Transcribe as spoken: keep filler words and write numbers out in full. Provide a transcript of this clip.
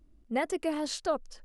Netteke has stopped.